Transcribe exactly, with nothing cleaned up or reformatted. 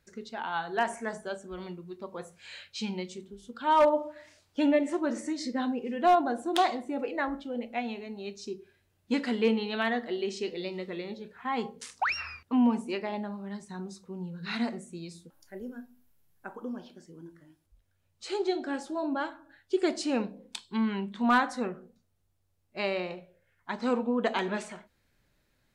suka ce a last last za su bar min dubu takwas shi na ce to su kawo kin gani saboda sun shiga min ido dama ban so ma in sai ba ina wucewa ne kan ya gani ya ce ya kalle ni ne ma na kalle shi ya kalle ni na kalle ni ce kai in mun sai ga yana ma ban samu sukuni ba gara in siye su. Halima a kudin wa kika sai wannan kayan? Canjin kasuwan ba kika ce mm tumatur eh atargu da albasa.